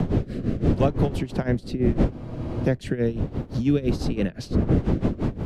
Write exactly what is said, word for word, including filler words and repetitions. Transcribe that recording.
blood cultures times two, X-ray, U A C N S.